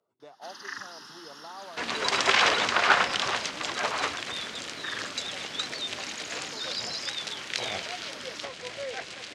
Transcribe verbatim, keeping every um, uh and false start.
that oftentimes we allow our